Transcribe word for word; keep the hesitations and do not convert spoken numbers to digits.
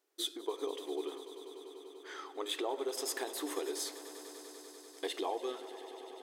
überhört wurde. Und ich glaube, dass das kein Zufall ist. Ich glaube,